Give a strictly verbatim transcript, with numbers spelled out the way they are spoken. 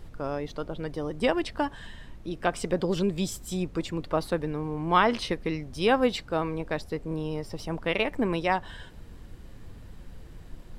и что должна делать девочка, и как себя должен вести почему-то по-особенному мальчик или девочка. Мне кажется, это не совсем корректным, и я